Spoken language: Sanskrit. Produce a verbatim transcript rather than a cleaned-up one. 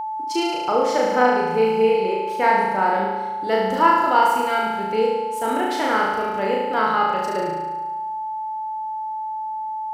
ची औषधविधेः लेख्याधिकारं लद्दाखवासिनां कृते संरक्षणार्थं प्रयत्नाः प्रचलन्ति।